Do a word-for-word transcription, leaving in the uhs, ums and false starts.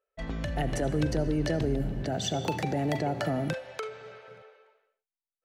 at w w w dot chocolate cabana dot com.